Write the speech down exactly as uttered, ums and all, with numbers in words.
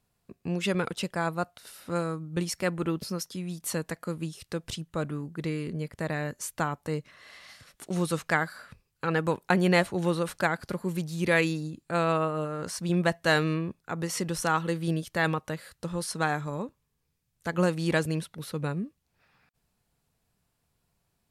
můžeme očekávat v blízké budoucnosti více takovýchto případů, kdy některé státy v uvozovkách, anebo ani ne v uvozovkách, trochu vydírají uh, svým vetem, aby si dosáhli v jiných tématech toho svého, takhle výrazným způsobem?